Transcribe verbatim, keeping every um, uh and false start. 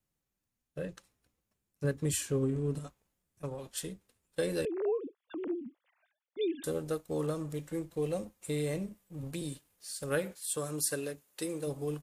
right? Let me show you the worksheet. Guys, I insert the column between column A and B, so, right? So I'm selecting the whole